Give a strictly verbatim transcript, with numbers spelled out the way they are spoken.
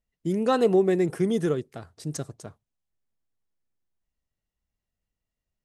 인간의 몸에는 금이 들어있다. 진짜 가짜?